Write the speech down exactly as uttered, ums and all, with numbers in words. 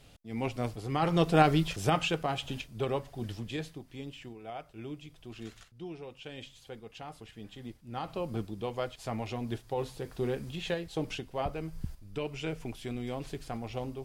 Nie można zmarnotrawić, zaprzepaścić dorobku dwudziestu pięciu lat ludzi, którzy dużo część swego czasu poświęcili na to, by budować samorządy w Polsce, które dzisiaj są przykładem dobrze funkcjonujących samorządów